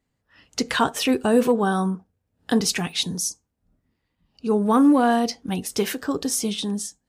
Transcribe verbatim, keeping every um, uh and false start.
to cut through overwhelm and distractions. Your one word makes difficult decisions